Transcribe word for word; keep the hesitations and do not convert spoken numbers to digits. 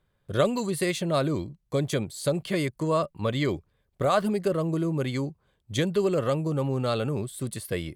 రంగు విశేషణాలు కొంచెం సంఖ్య ఎక్కువ మరియు ప్రాథమిక రంగులు మరియు జంతువుల రంగు నమూనాలను సూచిస్తాయి.